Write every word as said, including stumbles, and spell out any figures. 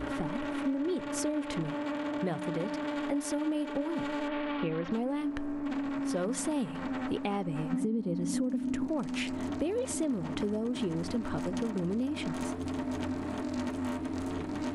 fat from the meat served to me, melted it, and so made oil. Here is my lamp." So saying, the Abbé exhibited a sort of torch very similar to those used in public illuminations.